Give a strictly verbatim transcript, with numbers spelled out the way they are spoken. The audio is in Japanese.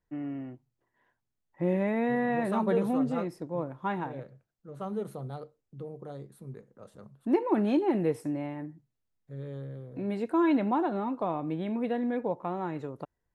うん。へえ、ロサンゼなんか日本ルスはな、人すごい。はいはい。えーロサンゼルスはな、どのくらい住んでいらっしゃるんですか？でもにねんですね。えー短いね。まだなんか右も左もよくわからない状態。